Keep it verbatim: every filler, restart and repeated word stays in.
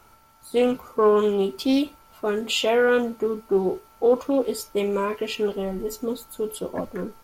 Synchronity von Sharon Dudu Otto ist dem magischen Realismus zuzuordnen.